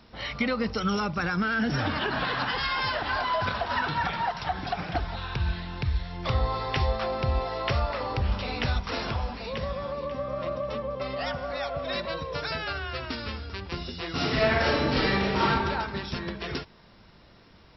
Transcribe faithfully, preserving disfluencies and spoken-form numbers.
Creo que esto no da para más.